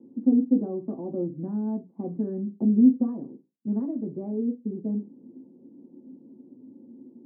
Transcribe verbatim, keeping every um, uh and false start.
a place to go for all those nods, head turns, and new styles, no matter the day, season,